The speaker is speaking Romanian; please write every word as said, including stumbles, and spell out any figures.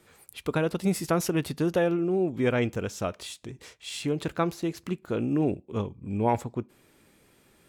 și pe care tot insistam să le citesc, dar el nu era interesat, știi? Și eu încercam să-i explic că nu, nu am făcut